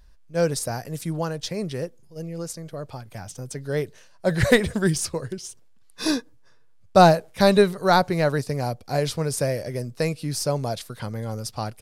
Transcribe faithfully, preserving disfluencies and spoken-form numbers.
notice that. And if you want to change it, well, then you're listening to our podcast. That's a great, a great resource. But kind of wrapping everything up, I just want to say, again, thank you so much for coming on this podcast.